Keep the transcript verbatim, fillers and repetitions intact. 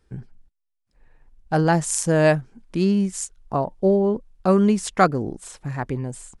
Alas, sir, these are all only struggles for happiness.